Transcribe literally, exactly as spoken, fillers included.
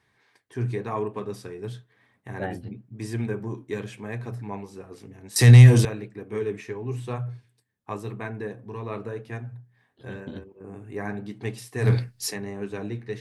Türkiye'de Avrupa'da sayılır. Yani Bence. bizim bizim de bu yarışmaya katılmamız lazım yani. Seneye özellikle böyle bir şey olursa hazır ben de buralardayken, Hı eee, hı. yani gitmek isterim. Seneye özellikle